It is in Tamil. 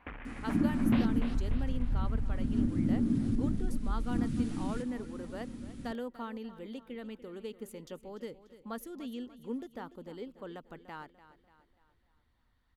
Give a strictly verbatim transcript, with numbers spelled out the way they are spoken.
ஆப்கானிஸ்தானில் ஜெர்மனியின் காவற்படையில் உள்ள குண்டூஸ் மாகாணத்தின் ஆளுநர் ஒருவர் தலோகானில் வெள்ளிக்கிழமை தொழுகைக்கு சென்றபோது மசூதியில் குண்டுத் தாக்குதலில் கொல்லப்பட்டார்.